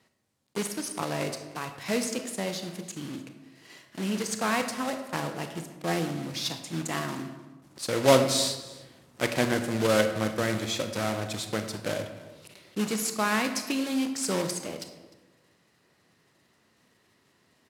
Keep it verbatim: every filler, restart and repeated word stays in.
This was followed by post-exertion fatigue, and he described how it felt like his brain was shutting down. So once I came home from work, my brain just shut down, I just went to bed. He described feeling exhausted.